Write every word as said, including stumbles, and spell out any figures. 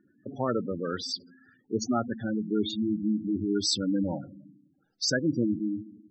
a part of the verse. It's not the kind of verse you usually hear a sermon on. Second Timothy